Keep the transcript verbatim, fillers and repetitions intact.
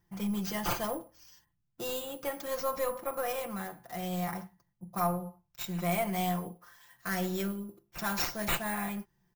intermediação e tento resolver o problema, é, o qual tiver, né? Aí eu faço essa